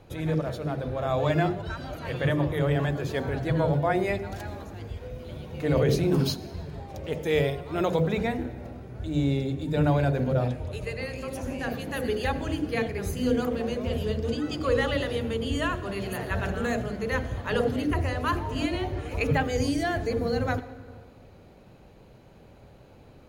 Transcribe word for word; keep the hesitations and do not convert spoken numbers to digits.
Chile para hacer una temporada buena. Esperemos que obviamente siempre el tiempo acompañe, que los vecinos este, no nos compliquen y, y tener una buena temporada. Y tener entonces esta fiesta en Piriápolis que ha crecido enormemente a nivel turístico y darle la bienvenida con el, la, la apertura de frontera a los turistas que además tienen esta medida de poder vacunar.